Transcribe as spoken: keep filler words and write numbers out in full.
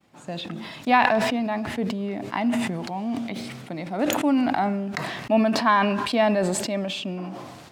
Sehr schön. Ja, äh, vielen Dank für die Einführung. Ich bin Eva Wittkuhn, ähm, momentan P I A in der systemischen